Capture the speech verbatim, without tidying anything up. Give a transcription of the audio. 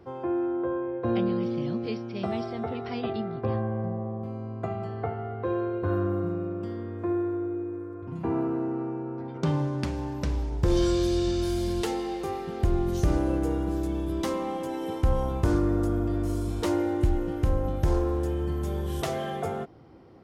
안녕하세요. 베스트 엠알 샘플 파일입니다.